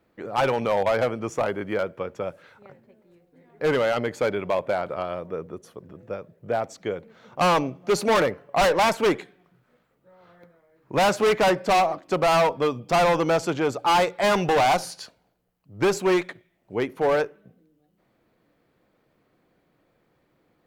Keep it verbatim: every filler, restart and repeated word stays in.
I don't know. I haven't decided yet, but uh, anyway, I'm excited about that. Uh, that's that that's good. Um, this morning, all right. Last week, last week I talked about the title of the message is "I am blessed." This week, wait for it.